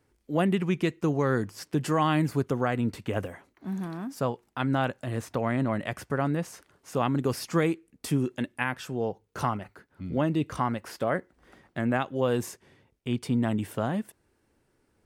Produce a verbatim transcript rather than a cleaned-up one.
when did we get the words, the drawings with the writing together? Mm-hmm. So I'm not a historian or an expert on this, so I'm going to go straight to an actual comic. Mm. When did comics start? And that was eighteen ninety-five.